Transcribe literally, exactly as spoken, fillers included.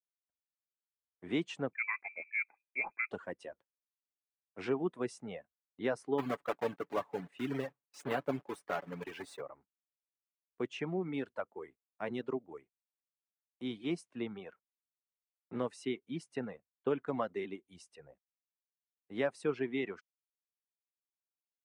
Вечно что хотят. Живут во сне. Я словно в каком-то плохом фильме, снятом кустарным режиссером. Почему мир такой, а не другой? И есть ли мир? Но все истины — только модели истины. Я все же верю,